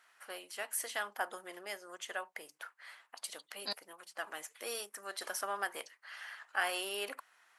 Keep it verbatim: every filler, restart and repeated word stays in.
Falei, já que você já não tá dormindo mesmo, vou tirar o peito. Aí tirei o peito, não vou te dar mais peito, vou te dar só mamadeira. Aí ele